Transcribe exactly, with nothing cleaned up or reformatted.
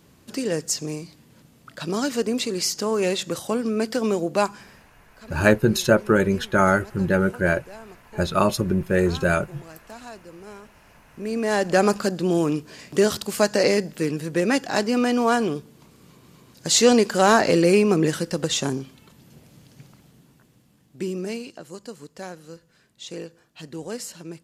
חשבתי לעצמי, כמה רבדים של היסטוריה יש בכל מטר מרובע. The hyphen separating star from Democrat has also been phased out. מימי האדם הקדמון, דרך תקופת העדן, ובאמת עד ימינו אנו. השיר נקרא אלי ממלכת הבשן. בימי אבות אבותיו של הדורס המק